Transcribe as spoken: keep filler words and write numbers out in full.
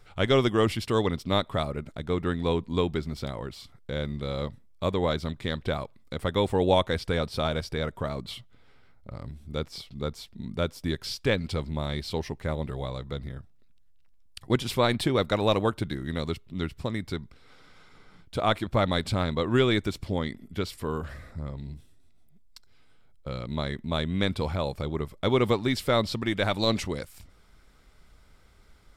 I go to the grocery store when it's not crowded. I go during low low business hours, and uh, otherwise I'm camped out. If I go for a walk, I stay outside. I stay out of crowds. Um, that's that's that's the extent of my social calendar while I've been here, which is fine too. I've got a lot of work to do. You know, there's there's plenty to to occupy my time. But really, at this point, just for um, uh, my my mental health, I would have I would have at least found somebody to have lunch with.